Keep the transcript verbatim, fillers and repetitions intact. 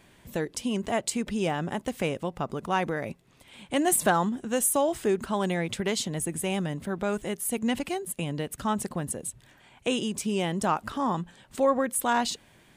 thirteenth at two p.m. at the Fayetteville Public Library. In this film, the soul food culinary tradition is examined for both its significance and its consequences. A E T N dot com forward slash